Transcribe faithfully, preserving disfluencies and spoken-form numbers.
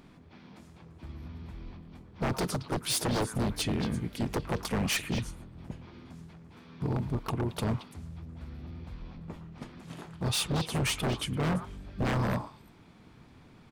Вот этот бы пистолет найти, какие-то патрончики. Было бы круто. Посмотрим, что у тебя. Ага.